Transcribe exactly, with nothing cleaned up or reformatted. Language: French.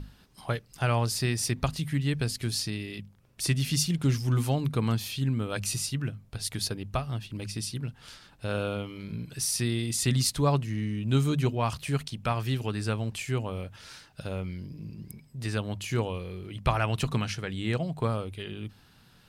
Ouais, alors c'est, c'est particulier parce que c'est, c'est difficile que je vous le vende comme un film accessible, parce que ça n'est pas un film accessible. Euh, c'est, c'est l'histoire du neveu du roi Arthur qui part vivre des aventures... Euh, euh, des aventures... Euh, il part à l'aventure comme un chevalier errant, quoi.